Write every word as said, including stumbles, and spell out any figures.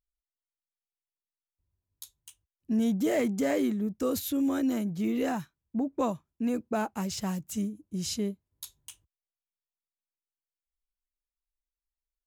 Niger jẹ́ ìlú tó súnmọ́ Nàìjíríà púpọ̀ nípa àṣà àti ìṣe.